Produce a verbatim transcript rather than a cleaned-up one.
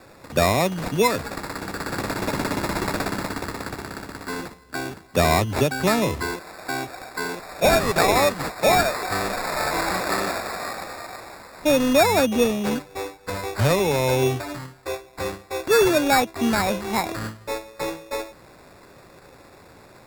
Dog, work. Dog, get close. Hey, dog, hey. Hello again. Hello. Do you like my hat?